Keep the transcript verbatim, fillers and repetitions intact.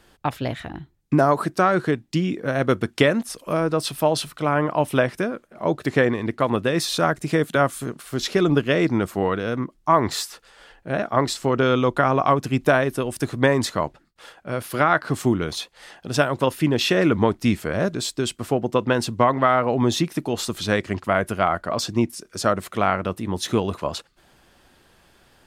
afleggen? Nou, getuigen die uh, hebben bekend uh, dat ze valse verklaringen aflegden. Ook degene in de Canadese zaak, die geven daar v- verschillende redenen voor. De, um, angst. Eh, angst voor de lokale autoriteiten of de gemeenschap. Uh, wraakgevoelens. Er zijn ook wel financiële motieven. Hè? Dus, dus bijvoorbeeld dat mensen bang waren om een ziektekostenverzekering kwijt te raken als ze niet zouden verklaren dat iemand schuldig was.